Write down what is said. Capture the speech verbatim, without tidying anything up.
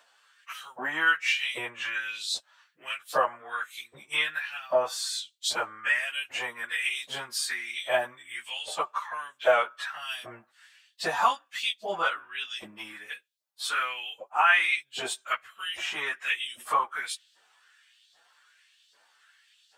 career changes, went from working in-house to managing an agency, and you've also carved out time to help people that really need it. So I just appreciate that you focused